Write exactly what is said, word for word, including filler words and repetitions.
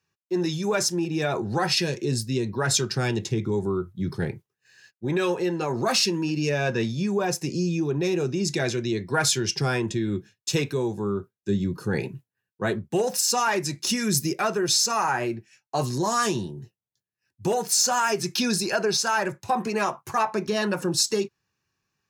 In the U S media, Russia is the aggressor trying to take over Ukraine. We know in the Russian media, the U S, the E U, and NATO, these guys are the aggressors trying to take over the Ukraine, right? Both sides accuse the other side of lying. Both sides accuse the other side of pumping out propaganda from state